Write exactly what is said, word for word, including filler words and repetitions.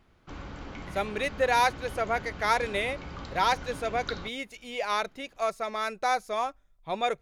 समृद्ध राष्ट्रसभक कारणेँ राष्ट्रसभक बीच ई आर्थिक असमानतासँ हमर